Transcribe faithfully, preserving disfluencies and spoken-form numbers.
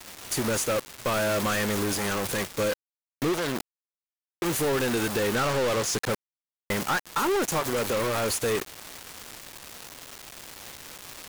too messed up by uh, Miami losing, I don't think. But moving moving forward into the day, not a whole lot else to cover. I, I want to talk about the Ohio State